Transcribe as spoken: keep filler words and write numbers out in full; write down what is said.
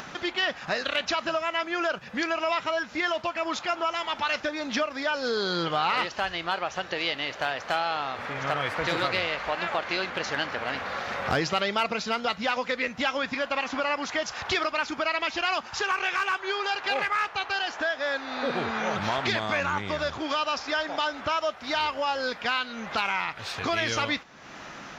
Piqué, el rechace lo gana Müller, Müller lo baja del cielo, toca buscando a Lama, parece bien Jordi Alba. Ahí está Neymar bastante bien, ¿eh? está, está, sí, no, está, no, está yo creo que jugando un partido impresionante para mí. Ahí está Neymar presionando a Thiago, que bien Thiago, bicicleta para superar a Busquets, quiebro para superar a Mascherano, se la regala Müller, que oh. remata Ter Stegen. Oh, oh, ¡Qué pedazo mía. de jugada se ha inventado Thiago Alcántara! Ese con tío. esa bicicleta.